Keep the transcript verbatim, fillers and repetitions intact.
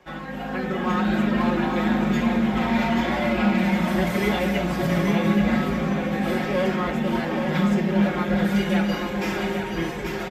under माल इस्तेमाल free items cigarette